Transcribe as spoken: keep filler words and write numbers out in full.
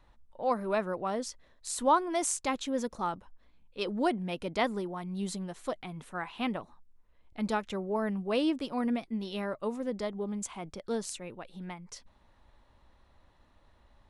or whoever it was, swung this statue as a club. It would make a deadly one using the foot end for a handle. And Doctor Warren waved the ornament in the air over the dead woman's head to illustrate what he meant.